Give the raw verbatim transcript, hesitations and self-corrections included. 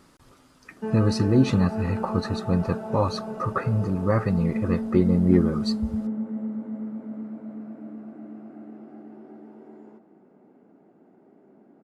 There was elation at the headquarters when the boss proclaimed the revenue of a billion euros.